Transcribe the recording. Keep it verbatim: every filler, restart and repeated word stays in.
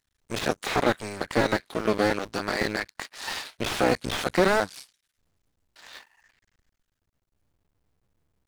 مش هتتحرك من مكانك، كله باين قدام عينك. مش فاكر مش فاكرها؟